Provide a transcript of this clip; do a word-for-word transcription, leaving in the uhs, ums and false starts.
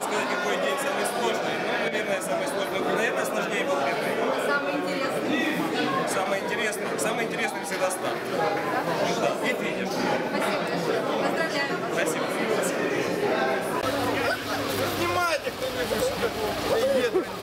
Сказать, какой день самый сложный? Ну, наверное, самый сложный. Наверное, сложнее был первый. Самый интересный. Самый интересный. Самый интересный всегда старт. Ну да, и тренер. Спасибо. Поздравляю вас. Спасибо. Спасибо. Снимайте кто-нибудь.